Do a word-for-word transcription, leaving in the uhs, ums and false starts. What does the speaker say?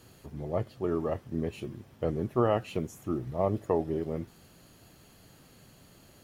of molecular recognition and interactions through non-covalent